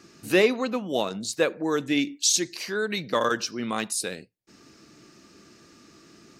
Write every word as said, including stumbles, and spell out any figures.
They were the ones that were the security guards, we might say.